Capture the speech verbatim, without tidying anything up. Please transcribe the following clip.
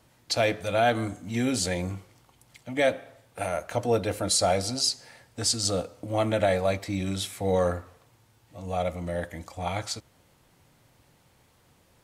type that I'm using, I've got a couple of different sizes. This is a one that I like to use for a lot of American clocks.